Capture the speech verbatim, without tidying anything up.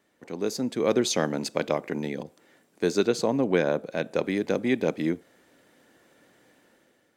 Or to listen to other sermons by Doctor Neal, visit us on the web at w w w